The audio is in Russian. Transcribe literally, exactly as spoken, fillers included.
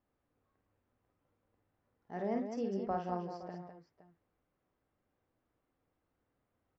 рен тиви пожалуйста